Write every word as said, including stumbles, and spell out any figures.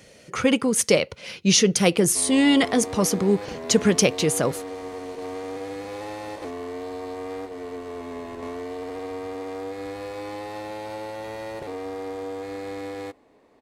Critical step you should take as soon as possible to protect yourself.